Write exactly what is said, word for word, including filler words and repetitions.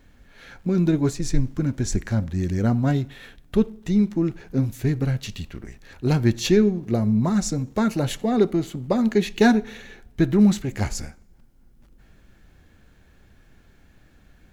Mă îndrăgostisem până peste cap de el, era mai tot timpul în febra cititului. La veceu, la masă, în pat, la școală, pe sub bancă și chiar pe drumul spre casă.